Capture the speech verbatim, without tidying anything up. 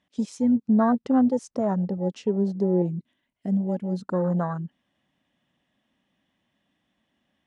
He seemed not to understand what she was doing and what was going on.